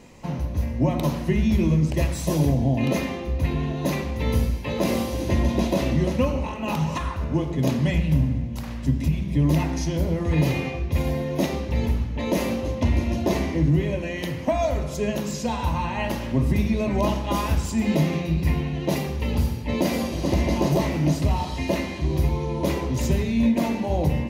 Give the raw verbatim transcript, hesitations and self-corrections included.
when my feelings get so hard. You know I'm a hard-working man to keep your luxury. It really hurts inside when feeling what I see. I wanted to stop and say no more.